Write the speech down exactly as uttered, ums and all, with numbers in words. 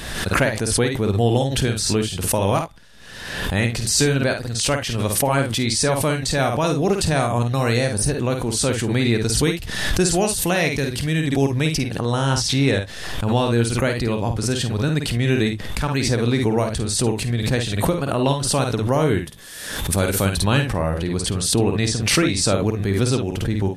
The crack this week with a more long-term solution to follow up, and concern about the construction of a five G cell phone tower by the water tower on Norrie Ave has hit local social media this week. This was flagged at a community board meeting last year, and while there was a great deal of opposition within the community, companies have a legal right to install communication equipment alongside the road. Vodafone's main priority was to install it near some trees so it wouldn't be visible to people